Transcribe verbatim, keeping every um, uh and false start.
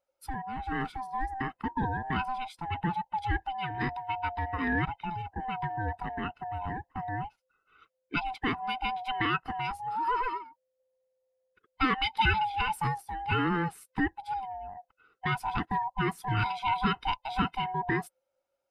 Cerveja acha os dois marca boa, mas a gente também pode pedir a opinião lá do vendedor na hora que ele recomenda uma outra marca melhor pra nós. E a gente quase não entende de marca mesmo. Pra mim que L G, Samsung é as top de linha. Mas eu já tô no preço, o L G já, que, já queimou bastante.